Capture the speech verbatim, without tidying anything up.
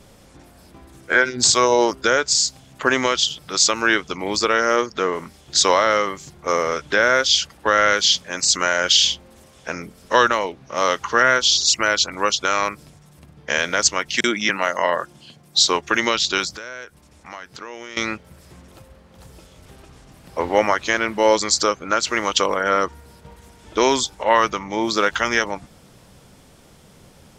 And so that's pretty much the summary of the moves that I have. The so I have uh, dash, crash, and smash, and or no, uh, crash, smash, and rush down, and that's my Q, E, and my R. So pretty much there's that, my throwing of all my cannonballs and stuff, and that's pretty much all I have. Those are the moves that I currently have on